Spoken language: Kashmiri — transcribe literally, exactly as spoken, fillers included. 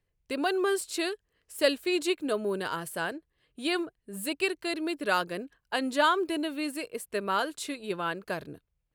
تِمَن منٛز چھِ سلفیجٕک نموٗنہٕ آسان یِم ذکر کٔرمٕتۍ راگن انجام دِنہٕ وِزِ استعمال چھِ یِوان کرنہٕ۔